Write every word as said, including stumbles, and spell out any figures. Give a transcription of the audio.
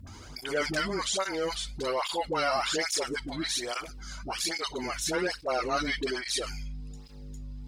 Durante algunos años trabajó para agencias de publicidad, haciendo comerciales para radio y televisión.